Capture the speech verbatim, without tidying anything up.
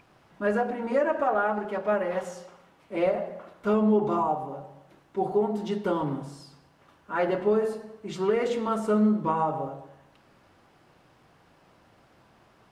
Mas a primeira palavra que aparece é Tamobhava, por conta de Tamas. Aí depois Shleshmasanbhava,